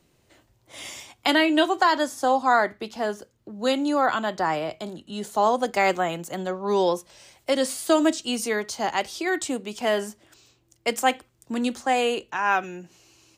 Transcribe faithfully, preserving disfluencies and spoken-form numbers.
And I know that that is so hard because when you are on a diet and you follow the guidelines and the rules, it is so much easier to adhere to because it's like when you play, um,